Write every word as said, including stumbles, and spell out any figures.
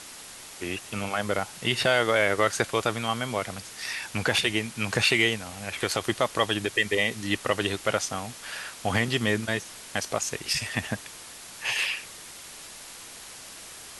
Ixi, não lembrar. Ixi, agora, é, agora que você falou, tá vindo uma memória, mas nunca cheguei, nunca cheguei, não. Acho que eu só fui pra prova de dependência, de prova de recuperação, morrendo de medo, mas, mas passei.